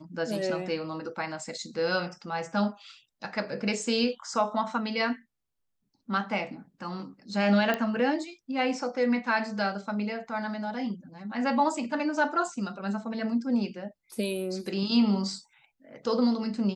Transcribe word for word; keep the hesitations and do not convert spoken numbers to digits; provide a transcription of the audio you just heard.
da gente é. não ter o nome do pai na certidão e tudo mais. Então, eu cresci só com a família materna. Então, já não era tão grande, e aí só ter metade da, da família torna menor ainda, né? Mas é bom, assim, que também nos aproxima, pelo menos a família é muito unida. Sim. Os primos, todo mundo muito unido.